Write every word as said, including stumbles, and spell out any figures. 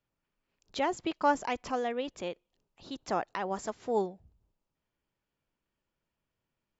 Just because I tolerated, he thought I was a fool.